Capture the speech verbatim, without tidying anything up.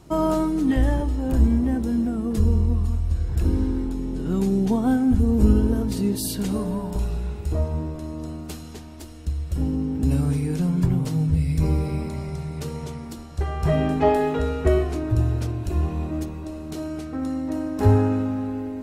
I'll never, never know the one who loves you so. No, you don't know me.